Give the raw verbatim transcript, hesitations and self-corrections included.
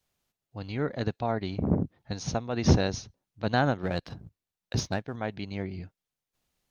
When you're at a party and somebody says "banana bread", a sniper might be near you.